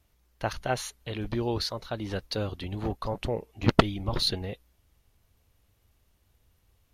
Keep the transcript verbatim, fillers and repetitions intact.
Tartas est le bureau centralisateur du nouveau canton du Pays morcenais.